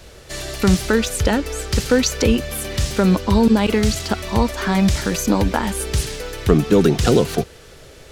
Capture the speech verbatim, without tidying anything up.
From first steps to first dates, from all-nighters to all-time personal bests. From building pillow fort